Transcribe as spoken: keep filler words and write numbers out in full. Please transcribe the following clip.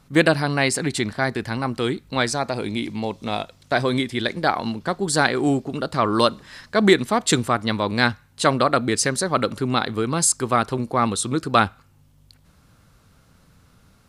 Việc đặt hàng này sẽ được triển khai từ tháng năm tới. Ngoài ra tại hội nghị một tại hội nghị thì lãnh đạo các quốc gia e u cũng đã thảo luận các biện pháp trừng phạt nhằm vào Nga, trong đó đặc biệt xem xét hoạt động thương mại với Moscow thông qua một số nước thứ ba.